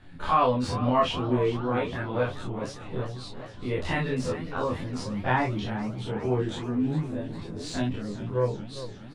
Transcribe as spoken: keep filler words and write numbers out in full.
columns had marched away right and left towards the hills. The attendants of the elephants and baggage animals were ordered to remove them into the center of the groves.